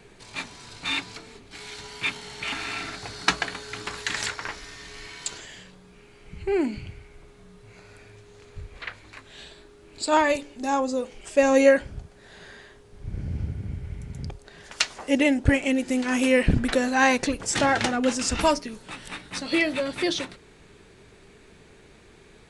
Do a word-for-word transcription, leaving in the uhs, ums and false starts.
Hmm. Sorry, that was a failure. It didn't print anything out here because I had clicked start, but I wasn't supposed to. So here's the official